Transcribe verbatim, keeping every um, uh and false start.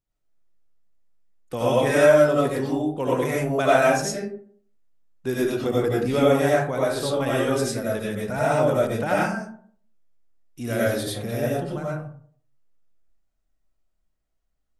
Todo queda en lo que tú coloques en un balance, desde tu perspectiva veas cuáles son mayores, si las desventajas o las ventajas, y la decisión queda en tu mano.